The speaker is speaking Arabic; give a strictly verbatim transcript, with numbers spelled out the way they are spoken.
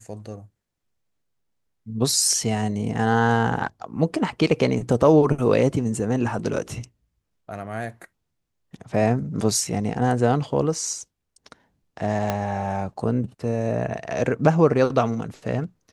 المفضلة؟ بص، يعني انا ممكن احكي لك يعني تطور هواياتي من زمان لحد دلوقتي. أنا معاك. فاهم؟ بص، يعني انا زمان خالص آه كنت آه الر- بهوى الرياضة عموما. فاهم؟